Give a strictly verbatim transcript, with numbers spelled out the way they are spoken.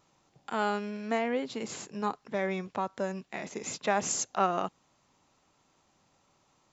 um marriage is not very important as it's just a